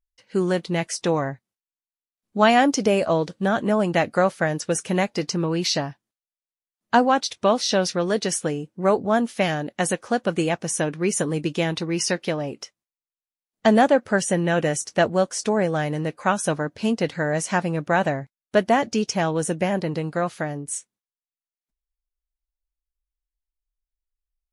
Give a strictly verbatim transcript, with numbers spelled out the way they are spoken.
who lived next door. Why I'm today old not knowing that Girlfriends was connected to Moesha. I watched both shows religiously, wrote one fan as a clip of the episode recently began to recirculate. Another person noticed that Wilk's storyline in the crossover painted her as having a brother, but that detail was abandoned in Girlfriends.